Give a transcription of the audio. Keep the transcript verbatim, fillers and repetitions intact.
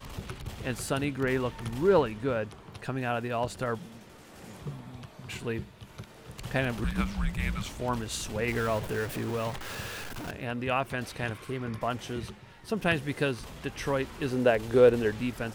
And Sonny Gray looked really good coming out of the All-Star. Actually, kind of regained his form, his swagger out there, if you will. Uh, and the offense kind of came in bunches. Sometimes because Detroit isn't that good and their defense